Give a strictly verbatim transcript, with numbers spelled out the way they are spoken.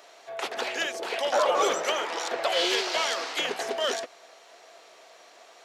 His goal was done. Fire in spurt.